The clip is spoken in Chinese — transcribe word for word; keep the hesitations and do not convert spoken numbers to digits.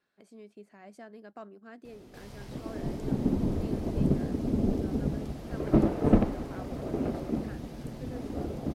感兴趣题材，像那个爆米花电影啊，像超人这种那个电影啊，不知道他们他们讲的话，我会去看，就是说。